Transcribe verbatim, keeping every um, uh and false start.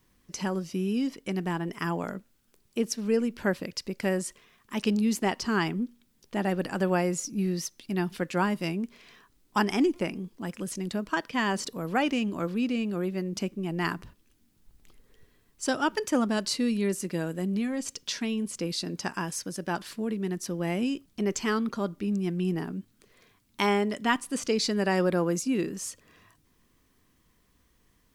Tel Aviv in about an hour. It's really perfect because I can use that time that I would otherwise use, you know, for driving on anything like listening to a podcast or writing or reading or even taking a nap. So up until about two years ago, the nearest train station to us was about forty minutes away in a town called Binyamina. And that's the station that I would always use.